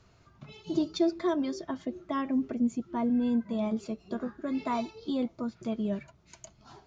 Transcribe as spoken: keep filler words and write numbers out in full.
Dichos cambios afectaron principalmente al sector frontal y el posterior.